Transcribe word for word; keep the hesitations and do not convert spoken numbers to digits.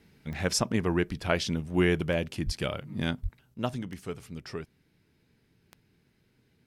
have something of a reputation of where the bad kids go. Yeah, nothing could be further from the truth.